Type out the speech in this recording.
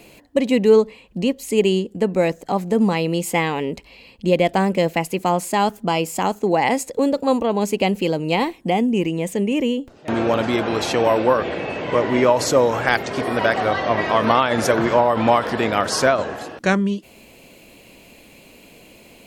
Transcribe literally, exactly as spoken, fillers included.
berjudul Deep City, The Birth of the Miami Sound. Dia datang ke festival South by Southwest untuk mempromosikan filmnya dan dirinya sendiri. We want to be able to show our work, but we also have to keep in the back of our minds that we are marketing ourselves. Kami